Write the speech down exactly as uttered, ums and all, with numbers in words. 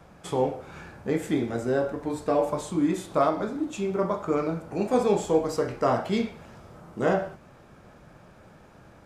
som. Enfim, mas é proposital, eu faço isso, tá? Mas ele timbra bacana. Vamos fazer um som com essa guitarra aqui, né?